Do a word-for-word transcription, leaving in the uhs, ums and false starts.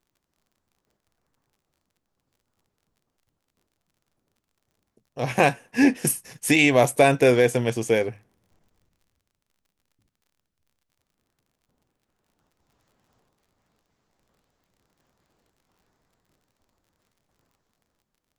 Ajá. Sí, bastantes veces me sucede.